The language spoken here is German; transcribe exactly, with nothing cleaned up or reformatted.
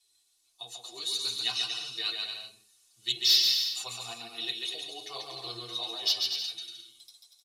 Auf größeren Yachten werden Winch von einem Elektromotor oder hydraulischen Betrieb.